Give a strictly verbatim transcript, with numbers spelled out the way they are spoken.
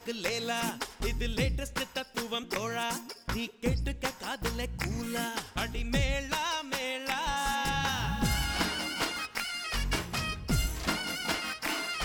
லேலா இது லேட்டஸ்ட் தத்துவம் தோழா நீ கேட்டுக்க காதுல கூலா அடி மேளா மேளா